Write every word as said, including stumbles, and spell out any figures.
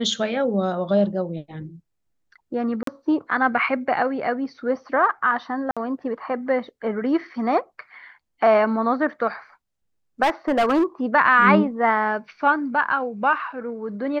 شوية و- واغير جو يعني. يعني بصي انا بحب قوي قوي سويسرا، عشان لو انتي بتحب الريف هناك آه، مناظر تحفة. بس لو انتي بقى مم. عايزة فن بقى وبحر والدنيا